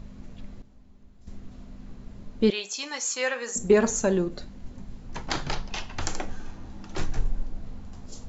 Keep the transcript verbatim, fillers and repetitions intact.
Перейти на сервис Сбер Салют.